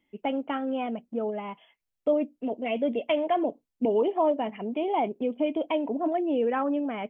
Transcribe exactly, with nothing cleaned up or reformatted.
tăng cân nha, mặc dù là tôi một ngày tôi chỉ ăn có một buổi thôi, và thậm chí là nhiều khi tôi ăn cũng không có nhiều đâu, nhưng mà